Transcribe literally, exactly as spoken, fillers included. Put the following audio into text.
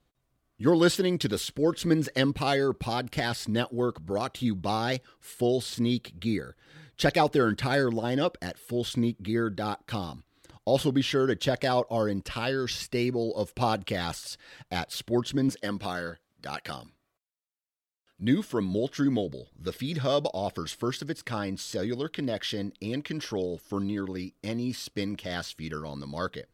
You're listening to the Sportsman's Empire Podcast Network, brought to you by Full Sneak Gear. Check out their entire lineup at full sneak gear dot com. Also be sure to check out our entire stable of podcasts at sportsmans empire dot com. New from Moultrie Mobile, the Feed Hub offers first-of-its-kind cellular connection and control for nearly any spin cast feeder on the market.